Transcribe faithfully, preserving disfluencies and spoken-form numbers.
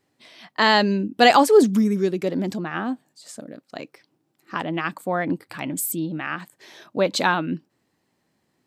Um, but I also was really, really good at mental math. Just sort of like had a knack for it and could kind of see math, which um,